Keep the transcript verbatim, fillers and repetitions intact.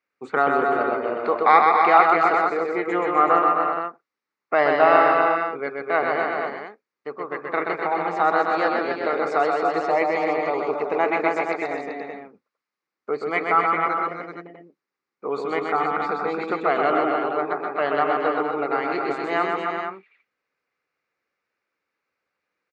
दूसरा लोचदार। तो आप क्या कह सकते हो कि जो हमारा पहला वेक्टर है, देखो वेक्टर के फॉर्म में सारा दिया था, वेक्टर का साइज तो डिसाइड नहीं होता, वो तो कितना भी कर सकते हैं। तो इसमें काम कर तो उसमें काम कर सकते हैं। जो पहला लूप होगा, पहला मतलब लूप लगाएंगे, इसमें हम